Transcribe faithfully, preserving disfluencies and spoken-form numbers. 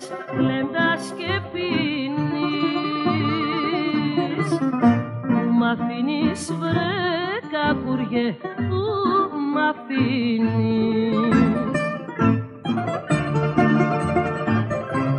λεντάς και πίνεις. Μ' αφήνεις βρε κακουριέ, που μ' αφήνεις.